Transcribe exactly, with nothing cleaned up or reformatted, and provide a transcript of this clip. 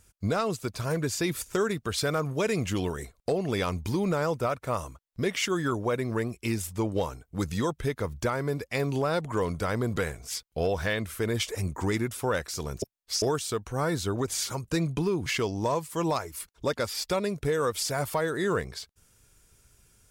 Now's the time to save thirty percent on wedding jewelry, only on Blue Nile dot com. Make sure your wedding ring is the one with your pick of diamond and lab-grown diamond bands, all hand-finished and graded for excellence. Or surprise her with something blue she'll love for life, like a stunning pair of sapphire earrings.